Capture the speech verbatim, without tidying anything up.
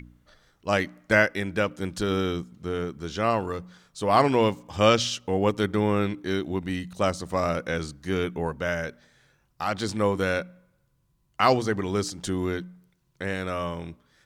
like that in depth into the the genre. So I don't know if Hush or what they're doing it would be classified as good or bad. I just know that I was able to listen to it, and um,